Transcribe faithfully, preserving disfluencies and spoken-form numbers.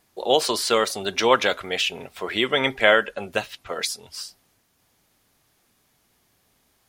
Also serves on the Georgia Commission for Hearing Impaired and Deaf Persons.